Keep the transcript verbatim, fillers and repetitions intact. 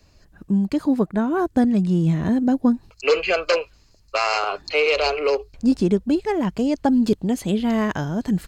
Ừm, cái khu vực đó tên là gì hả bá Quân? Nonhyantong và Tehran Lo. Như chị được biết á, là cái tâm dịch nó xảy ra ở thành phố